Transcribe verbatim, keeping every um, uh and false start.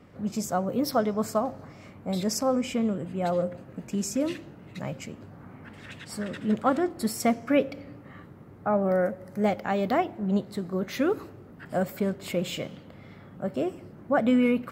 which is our insoluble salt, and the solution will be our potassium nitrate. So in order to separate our lead iodide, we need to go through a filtration. Okay, what do we require?